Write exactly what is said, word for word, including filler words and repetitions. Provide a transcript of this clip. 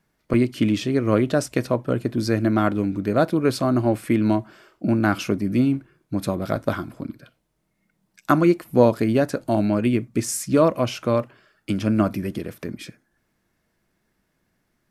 با یک کلیشه رایج از کتاب‌دار که تو ذهن مردم بوده و تو رسانه‌ها و فیلم‌ها اون نقش رو دیدیم مطابقت و همخوانی داره. اما یک واقعیت آماری بسیار آشکار اینجا نادیده گرفته میشه.